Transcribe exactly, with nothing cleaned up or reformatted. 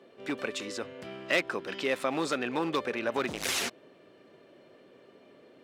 Più preciso. Ecco perché è famosa nel mondo per i lavori di precisione.